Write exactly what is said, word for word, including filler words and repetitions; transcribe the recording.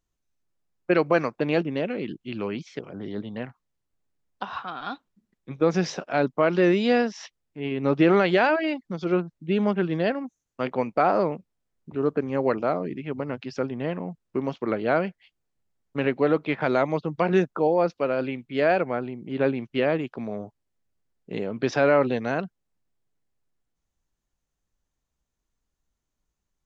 Pero bueno, tenía el dinero y, y lo hice, ¿vale? Y el dinero. Ajá. Entonces, al par de días, eh, nos dieron la llave, nosotros dimos el dinero al contado. Yo lo tenía guardado y dije, bueno, aquí está el dinero. Fuimos por la llave. Me recuerdo que jalamos un par de escobas para limpiar, ¿va? Lim- ir a limpiar y como eh, empezar a ordenar.